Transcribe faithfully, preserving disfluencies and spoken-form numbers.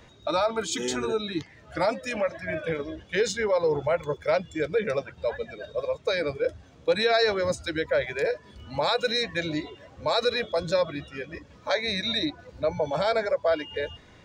ಅದಾದಮೇಲೆ ಶಿಕ್ಷಣದಲ್ಲಿ ಕ್ರಾಂತಿ ಮಾಡ್ತೀವಿ ಅಂತ ಹೇಳಿದ್ರು. ಕೇಜ್ರಿವಾಲ್ ಅವರು ಮಾಡಿರೋ ಕ್ರಾಂತಿಯನ್ನು ಹೇಳೋದಕ್ಕೆ ನಾವು ಬಂದಿರೋದು. ಅದರ ಅರ್ಥ ಏನಂದರೆ ಪರ್ಯಾಯ ವ್ಯವಸ್ಥೆ ಬೇಕಾಗಿದೆ. ಮಾದರಿ ಡೆಲ್ಲಿ, ಮಾದರಿ ಪಂಜಾಬ್ ರೀತಿಯಲ್ಲಿ. ಹಾಗೆ ಇಲ್ಲಿ ನಮ್ಮ ಮಹಾನಗರ ಪಾಲಿಕೆ